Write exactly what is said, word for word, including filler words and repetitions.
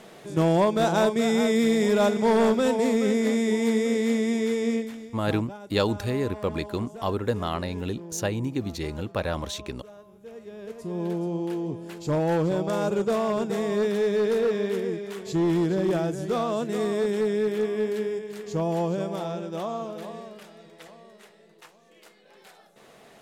نام أمير المؤمنين. മാരും യൗധേയ റിപ്പബ്ലിക്കും അവരുടെ നാണയങ്ങളിൽ സൈനിക വിജയങ്ങൾ പരാമർശിക്കുന്നു.